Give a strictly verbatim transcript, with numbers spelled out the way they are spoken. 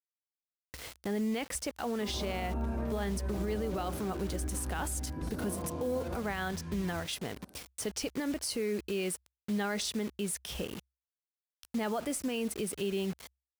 Now, the next tip I want to share blends really well from what we just discussed because it's all around nourishment. So tip number two is nourishment is key. Now, what this means is eating